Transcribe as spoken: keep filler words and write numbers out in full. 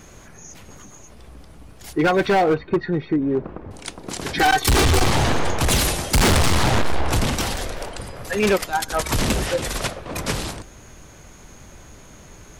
You gotta watch out, this kid's gonna shoot you. The trash people. I need a backup.